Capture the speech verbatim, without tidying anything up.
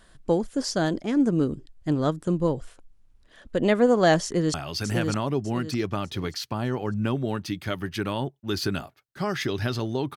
both the sun and the moon, and loved them both. But nevertheless, it is... and have an auto warranty about to expire or no warranty coverage at all? Listen up. CarShield has a low